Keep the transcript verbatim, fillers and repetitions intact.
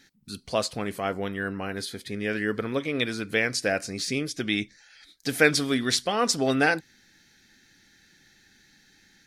plus twenty-five one year and minus fifteen the other year, but I'm looking at his advanced stats, and he seems to be defensively responsible, and that